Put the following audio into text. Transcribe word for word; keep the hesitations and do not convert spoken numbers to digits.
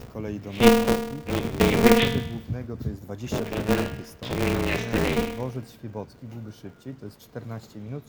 Z kolei do naszego głównego to jest dwadzieścia dwa minuty stąd. Dworzec Świebocki byłby szybciej, to jest czternaście minut,